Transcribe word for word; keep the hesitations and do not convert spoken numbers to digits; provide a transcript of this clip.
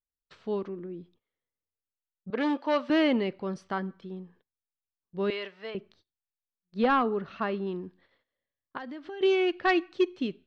forului. Brâncovene, Constantin, boier vechi, gheaur hain, adevăr e că ai chitit